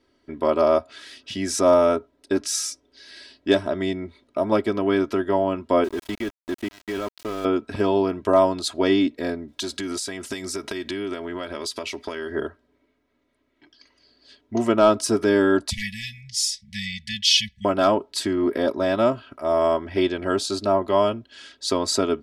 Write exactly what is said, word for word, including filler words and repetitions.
but uh, he's uh, it's yeah. I mean, I'm liking the way that they're going, but if he could if he could get up to Hill and Brown's weight and just do the same things that they do, then we might have a special player here. Moving on to their tight ends, they did ship one out to Atlanta. Um, Hayden Hurst is now gone, so instead of